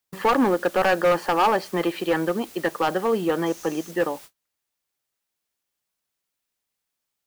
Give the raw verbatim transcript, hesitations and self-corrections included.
формулы, которая голосовалась на референдуме, и докладывал ее на Политбюро.